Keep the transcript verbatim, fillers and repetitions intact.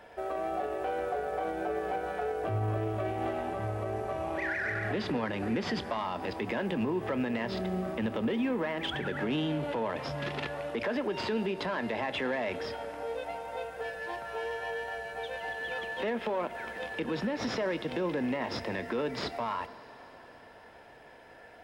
This morning, Missus Bob has begun to move from the nest in the familiar ranch to the green forest, because it would soon be time to hatch her eggs. Therefore, it was necessary to build a nest in a good spot.